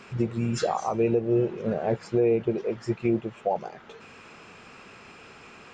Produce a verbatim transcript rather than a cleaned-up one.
Degrees are available in an accelerated executive format.